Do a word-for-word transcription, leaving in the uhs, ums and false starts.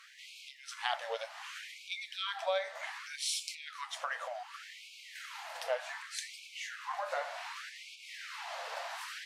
I'm happy with it. In the black light, this looks pretty cool. As you can see. One more time.